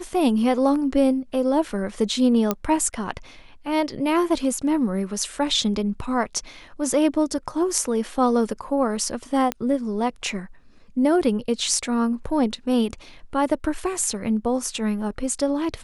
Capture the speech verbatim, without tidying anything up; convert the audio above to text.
thing, he had long been a lover of the genial Prescott, and now that his memory was freshened in part, was able to closely follow the course of that little lecture, noting each strong point made by the professor in bolstering up his delightful